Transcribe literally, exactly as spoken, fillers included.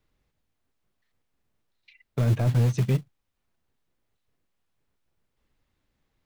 لا، انت عارف انا نفسي في ايه؟